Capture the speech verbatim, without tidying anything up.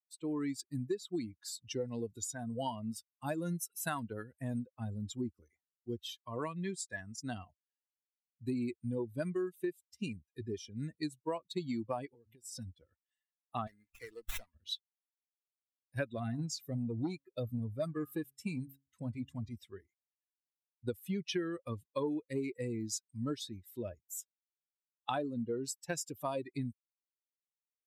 Stories in this week's Journal of the San Juans, Islands Sounder, and Islands Weekly, which are on newsstands now. The November fifteenth edition is brought to you by Orcas Center. I'm Caleb Summers. Headlines from the week of November fifteenth, twenty twenty-three. The future of O A A's Mercy flights. Islanders testified in